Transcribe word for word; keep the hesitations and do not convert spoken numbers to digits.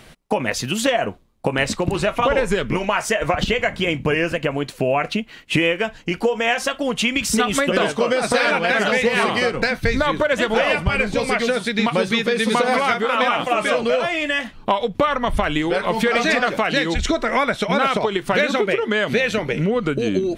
comece do zero. Comece como o Zé falou. Por exemplo... Numa, chega aqui a empresa, que é muito forte, chega e começa com um time que sem história. Então, eles começaram, até, até, fez, não, até fez não, por exemplo... Aí apareceu uma chance de subida de Flávio. Peraí, né? Ó, o Parma faliu, a Fiorentina faliu. Gente, escuta, olha só, olha só. Vejam bem, mesmo. vejam bem. Muda de... O,